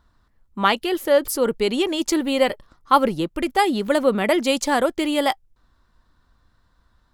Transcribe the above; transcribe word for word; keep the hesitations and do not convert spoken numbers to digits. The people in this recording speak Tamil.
மைக்கேல் ஃபெல்ப்ஸ் ஒரு பெரிய நீச்சல் வீரர். அவர் எப்படித்தான் இவ்வளவு மெடல் ஜெயிச்சாரோ தெரியல!